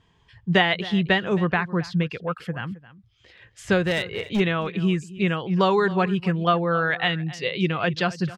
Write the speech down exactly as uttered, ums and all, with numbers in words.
that he bent over backwards to make it work for them. So that, you know, he's, you know, lowered what he can lower and, you know, adjusted